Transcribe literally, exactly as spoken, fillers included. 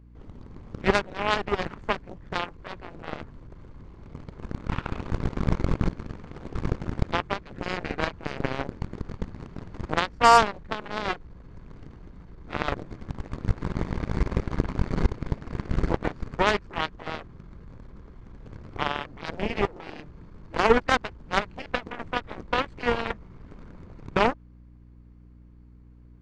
You have no idea how fucking fucking uh, how fucking handy that guy was. When I saw him coming up, um, with his brakes like that, um, immediately, now we've got the, now keep that motherfucker in first gear, don't